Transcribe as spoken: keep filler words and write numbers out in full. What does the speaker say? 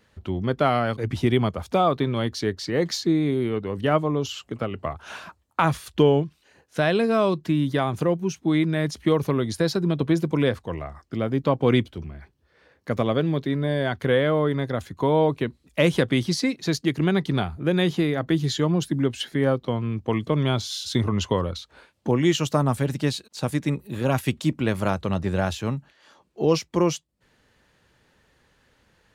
του. Με τα επιχειρήματα αυτά, ότι είναι ο έξι έξι έξι, ο διάβολος κτλ. Αυτό θα έλεγα ότι για ανθρώπους που είναι έτσι πιο ορθολογιστές αντιμετωπίζεται πολύ εύκολα. Δηλαδή το απορρίπτουμε. Καταλαβαίνουμε ότι είναι ακραίο, είναι γραφικό και έχει απήχηση σε συγκεκριμένα κοινά. Δεν έχει απήχηση όμως στην πλειοψηφία των πολιτών μιας σύγχρονης χώρας. Πολύ σωστά αναφέρθηκες σε αυτή την γραφική πλευρά των αντιδράσεων. Ως προς